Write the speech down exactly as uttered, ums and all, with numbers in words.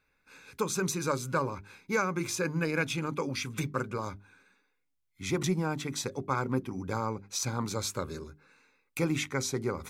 To jsem si zas dala. Já bych se nejradši na to už vyprdla. Žebřiňáček se o pár metrů dál sám zastavil. Keliška seděla v